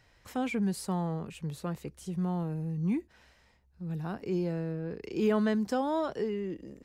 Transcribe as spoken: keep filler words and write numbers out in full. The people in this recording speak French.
Enfin, je me sens, je me sens effectivement euh, nue. Voilà. Et, euh, et en même temps, euh,